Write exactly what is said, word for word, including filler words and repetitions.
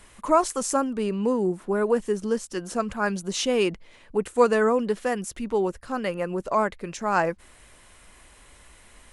Across the sunbeam move, wherewith is listed sometimes the shade, which for their own defence people with cunning and with art contrive.